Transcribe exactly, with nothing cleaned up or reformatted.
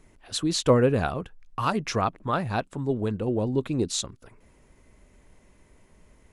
As we started out, I dropped my hat from the window while looking at something.